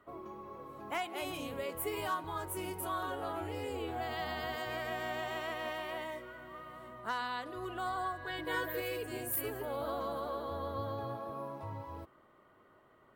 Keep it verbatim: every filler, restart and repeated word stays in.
ẹni ìrètí ọmọ ti tán lórí rẹ̀. Àánú ló gbé Dáfídì sípò.